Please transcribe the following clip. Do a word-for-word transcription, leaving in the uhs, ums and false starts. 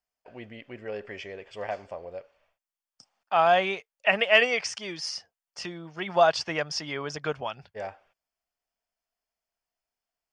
we'd be we'd really appreciate it because we're having fun with it. I any any excuse to rewatch the M C U is a good one. Yeah.